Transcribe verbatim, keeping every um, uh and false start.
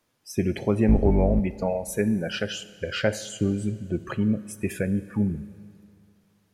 C'est le troisième roman mettant en scène la chasseuse de primes Stéphanie Plum.